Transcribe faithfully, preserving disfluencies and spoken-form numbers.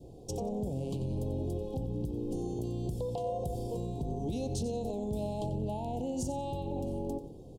parade. Real till the red light is off.